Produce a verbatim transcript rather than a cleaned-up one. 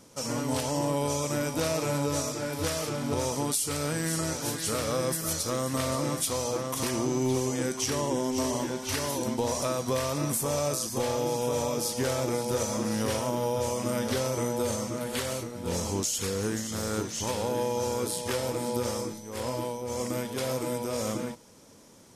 امان در حسین رفتنم تا کوی جانم با ابوالفضل بازگردم یا نگردم با حسین بازگردم یا نگردم